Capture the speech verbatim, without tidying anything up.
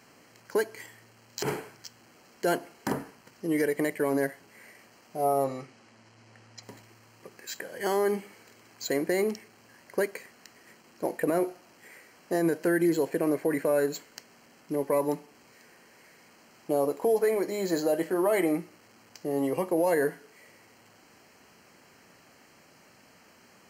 Click. Done. Then you got a connector on there. Um, put this guy on. Same thing. Click. Don't come out. And the thirties will fit on the forty-fives. No problem. Now the cool thing with these is that if you're riding and you hook a wire,